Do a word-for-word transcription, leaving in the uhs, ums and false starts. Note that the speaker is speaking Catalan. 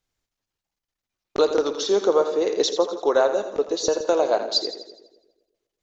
La traducció que va fer és poc acurada però té certa elegància.